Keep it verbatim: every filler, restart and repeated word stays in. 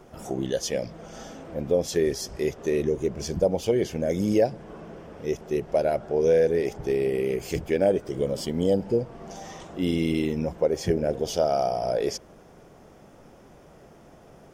jubilación. Entonces, este, lo que presentamos hoy es una guía este, para poder este, gestionar este conocimiento y nos parece una cosa... Es